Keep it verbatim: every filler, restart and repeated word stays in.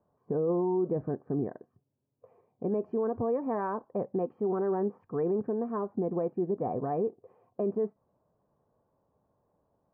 so different from yours. It makes you want to pull your hair out. It makes you want to run screaming from the house midway through the day, right? And just